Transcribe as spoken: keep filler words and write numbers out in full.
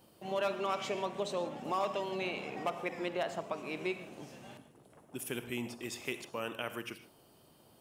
Murag no action magkusog, mao tong ni bakwit media sa pag-ibig. The Philippines is hit by an average of